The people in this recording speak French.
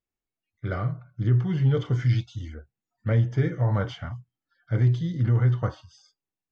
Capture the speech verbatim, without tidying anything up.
Là, il épouse une autre fugitive, Maite Ormacha, avec qui il aurait trois fils.